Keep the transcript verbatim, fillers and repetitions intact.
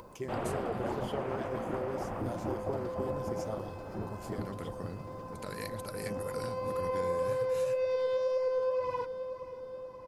Tiene que ser el profesor de jueves, las de jueves, viernes y sábado. Bueno, pero joder, está bien, está bien, la verdad.